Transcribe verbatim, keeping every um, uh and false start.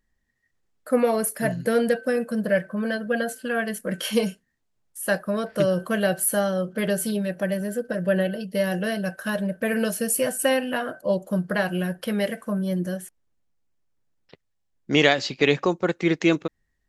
Como buscar Mm. dónde puedo encontrar como unas buenas flores porque está como todo colapsado, pero sí, me parece súper buena la idea lo de la carne, pero no sé si hacerla o comprarla. ¿Qué me recomiendas? Mira, si querés compartir tiempo